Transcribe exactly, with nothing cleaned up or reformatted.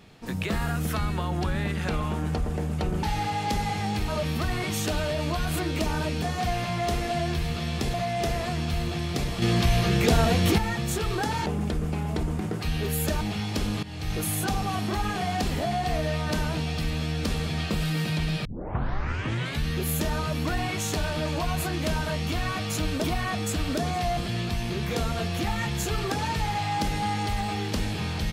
Gotta find my way home. I was pretty sure it wasn't gonna be. Gotta get to me. It's up. So I brought it here. The celebration wasn't gonna get to me. Get to me. You're gonna get to me.